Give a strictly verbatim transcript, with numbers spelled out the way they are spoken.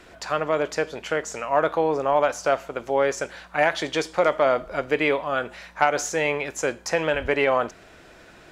A ton of other tips and tricks and articles and all that stuff for the voice. And I actually just put up a, a video on how to sing. It's a ten minute video on